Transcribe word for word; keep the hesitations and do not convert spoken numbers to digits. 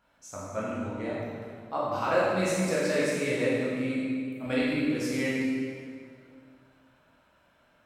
संपन्न हो गया। अब भारत में इसकी चर्चा इसलिए है क्योंकि अमेरिकी प्रेसिडेंट